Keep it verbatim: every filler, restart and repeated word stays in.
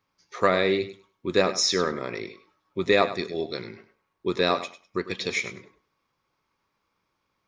Pray without ceremony, without the organ, without repetition.